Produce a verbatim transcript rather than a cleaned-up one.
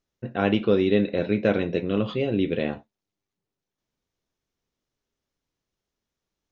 ariko diren herritarren teknologia librea.